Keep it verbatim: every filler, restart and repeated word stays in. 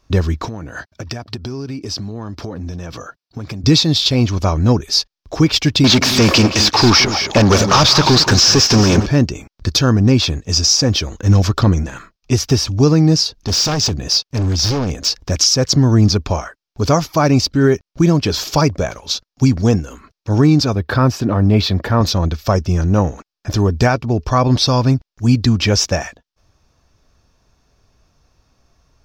At every corner, adaptability is more important than ever. When conditions change without notice, quick strategic thinking is crucial. And with obstacles consistently impending, determination is essential in overcoming them. It's this willingness, decisiveness, and resilience that sets Marines apart. With our fighting spirit, we don't just fight battles, we win them. Marines are the constant our nation counts on to fight the unknown. And through adaptable problem solving, we do just that.